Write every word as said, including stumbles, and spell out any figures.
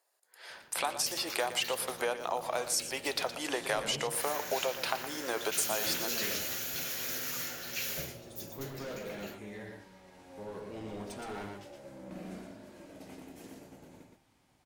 Pflanzliche Gerbstoffe werden auch als vegetabile Gerbstoffe oder Tannine bezeichnet.